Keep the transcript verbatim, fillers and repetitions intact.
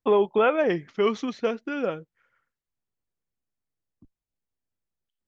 Loucura, velho. Foi um sucesso danado.